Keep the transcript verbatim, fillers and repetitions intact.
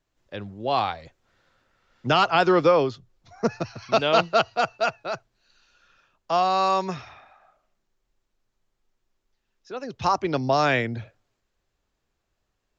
And why? Not either of those. No. um. See, nothing's popping to mind.